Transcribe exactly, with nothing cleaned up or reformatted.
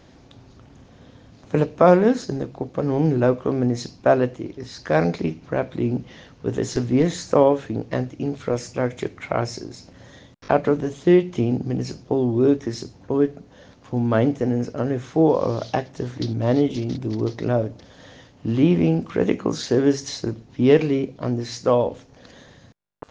Philippolis in the Kopanun local municipality is currently grappling with a severe staffing and infrastructure crisis. Out of the thirteen municipal workers employed for maintenance, only four are actively managing the workload, leaving critical services severely understaffed.